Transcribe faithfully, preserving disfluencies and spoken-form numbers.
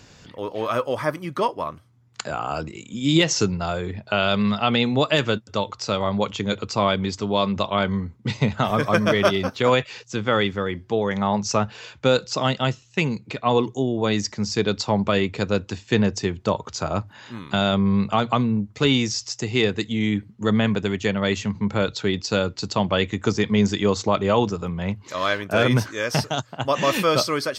Or, or, or haven't you got one? Uh, yes and no. Um, I mean, whatever Doctor I'm watching at the time is the one that I'm I'm really enjoy. It's a very, very boring answer. But I, I think I will always consider Tom Baker the definitive Doctor. Mm. Um, I, I'm pleased to hear that you remember the regeneration from Pertwee to, to Tom Baker, because it means that you're slightly older than me. Oh, I am indeed, um, yes. My, my first story is actually